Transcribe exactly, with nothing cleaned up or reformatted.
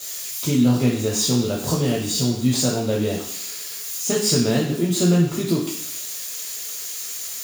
qui est l'organisation de la première édition du Salon de la bière. Cette semaine, une semaine plus tôt